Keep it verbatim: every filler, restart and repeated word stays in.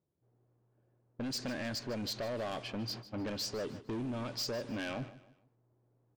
Then it's going to ask about installed options. I'm going to select Do Not Set Now.